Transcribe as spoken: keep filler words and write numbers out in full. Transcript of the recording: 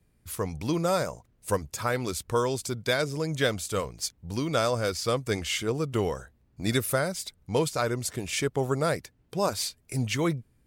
From Blue Nile. From timeless pearls to dazzling gemstones, Blue Nile has something she'll adore. Need it fast? Most items can ship overnight. Plus, enjoy